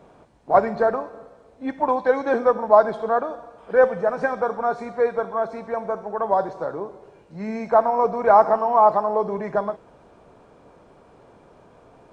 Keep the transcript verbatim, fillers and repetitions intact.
వాదించాడు. ఇప్పుడు తెలుగుదేశం తరఫున వాదిస్తున్నాడు. రేపు జనసేన తరఫున, సిపిఐ తరఫున, సిపిఎం తరఫున కూడా వాదిస్తాడు. ఈ కన్నంలో దూరి ఆ కన్నం, ఆ కన్నంలో దూరి ఈ కన్నం.